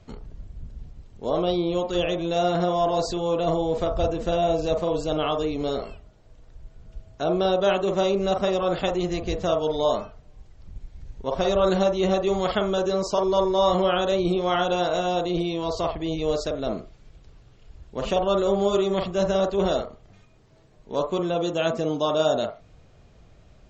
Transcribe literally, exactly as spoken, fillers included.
ومن يطع الله ورسوله فقد فاز فوزا عظيما. أما بعد، فإن خير الحديث كتاب الله، وخير الهدي هدي محمد صلى الله عليه وعلى آله وصحبه وسلم، وشر الأمور محدثاتها، وكل بدعة ضلالة،